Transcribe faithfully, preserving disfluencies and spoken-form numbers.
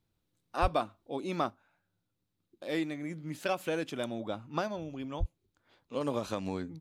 אבא או אמא, נגיד נשרף לילד שלהם ההוגה, מה הם אומרים לו? לא נורא חמוד.